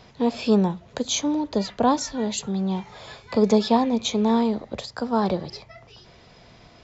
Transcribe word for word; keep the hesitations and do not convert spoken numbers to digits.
афина почему ты сбрасываешь меня когда я начинаю разговаривать